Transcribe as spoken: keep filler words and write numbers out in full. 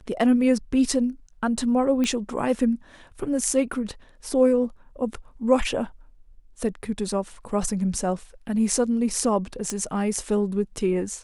The enemy is beaten, and tomorrow we shall drive him from the sacred soil of Russia," said Kutuzov, crossing himself, and he suddenly sobbed as his eyes filled with tears.